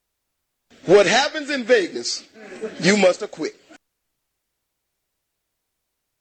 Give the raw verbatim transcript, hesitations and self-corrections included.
What happens in Vegas, you must acquit.